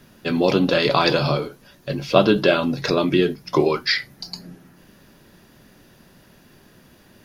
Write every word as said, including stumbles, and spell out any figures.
near modern-day Idaho and flooded down the Columbia Gorge.